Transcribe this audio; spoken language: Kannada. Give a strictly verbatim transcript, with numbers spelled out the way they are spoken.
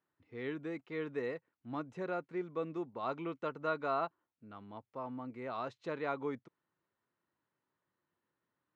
ಹೇಳ್ದೆ ಕೇಳ್ದೆ ಮಧ್ಯರಾತ್ರಿಲ್ ಬಂದು ಬಾಗ್ಲು ತಟ್ದಾಗ ನಮ್ಮಪ್ಪ ಅಮ್ಮಂಗೆ ಆಶ್ಚರ್ಯ ಆಗೋಯ್ತು.